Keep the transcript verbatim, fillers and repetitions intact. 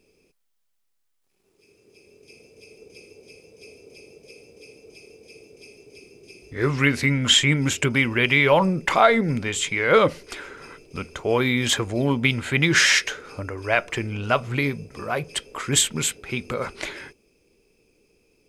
Everything seems to be ready on time this year. The toys have all been finished and are wrapped in lovely, bright Christmas paper.